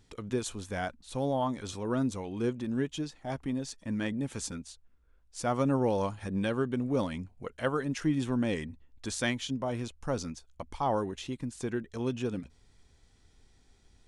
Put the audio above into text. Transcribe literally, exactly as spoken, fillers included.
of this was that, so long as Lorenzo lived in riches, happiness, and magnificence, Savonarola had never been willing, whatever entreaties were made, to sanction by his presence a power which he considered illegitimate.